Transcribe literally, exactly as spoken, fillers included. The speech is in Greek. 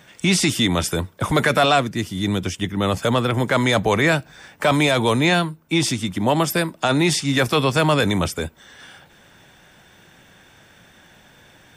Ήσυχοι είμαστε. Έχουμε καταλάβει τι έχει γίνει με το συγκεκριμένο θέμα. Δεν έχουμε καμία απορία, καμία αγωνία. Ήσυχοι κοιμόμαστε. Ανήσυχοι για αυτό το θέμα δεν είμαστε.